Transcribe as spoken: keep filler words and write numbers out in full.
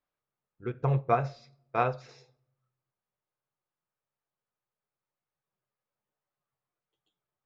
Le temps passe, passe.